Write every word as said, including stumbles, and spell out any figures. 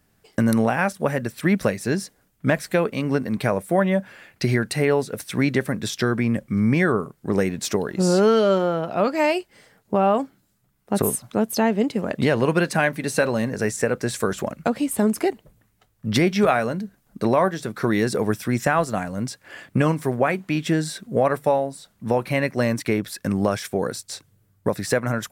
And then last, we'll head to three places, Mexico, England, and California, to hear tales of three different disturbing mirror-related stories. Ugh, okay. Well, let's so, let's dive into it. Yeah, a little bit of time for you to settle in as I set up this first one. Okay, sounds good. Jeju Island, the largest of Korea's over three thousand islands, known for white beaches, waterfalls, volcanic landscapes, and lush forests. Roughly seven hundred